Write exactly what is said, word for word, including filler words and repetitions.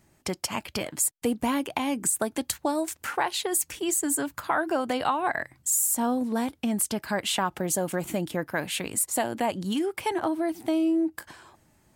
Detectives. They bag eggs like the twelve precious pieces of cargo they are. So let Instacart shoppers overthink your groceries so that you can overthink